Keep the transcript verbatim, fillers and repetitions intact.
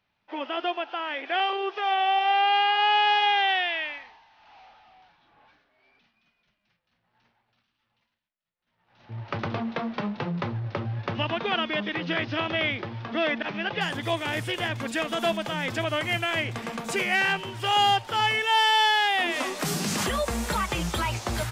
Của giao thông vận tải đâu rồi? Và món quà đặc biệt từ đi jay Tommy gửi tặng đến tất cả những cô gái xinh đẹp của trường giao thông vận tải trong buổi tối ngày hôm nay. Chị em giơ tay lên.